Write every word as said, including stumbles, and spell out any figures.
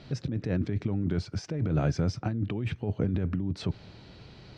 ist mit der Entwicklung des Stabilizers ein Durchbruch in der Blutzucker